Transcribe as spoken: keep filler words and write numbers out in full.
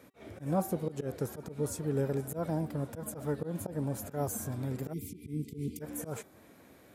Nel nostro progetto è stato possibile realizzare anche una terza frequenza che mostrasse nel grafico anche una terza